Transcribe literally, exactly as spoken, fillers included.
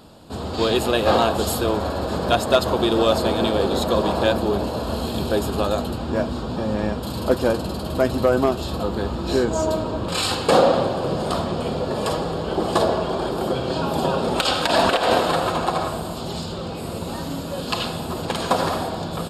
Well, it is late at night, but still, that's that's probably the worst thing anyway. You just got to be careful in, in places like that. Yeah, yeah, yeah, yeah. Okay, thank you very much. Okay. Cheers.